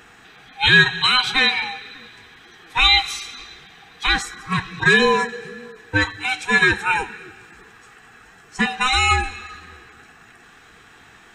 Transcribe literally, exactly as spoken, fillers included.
Your passion, please just prepare for each one of you. Somebody